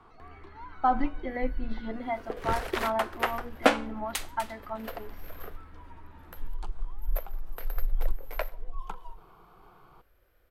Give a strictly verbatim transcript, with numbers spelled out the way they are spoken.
Public television has a far smaller role than in most other countries.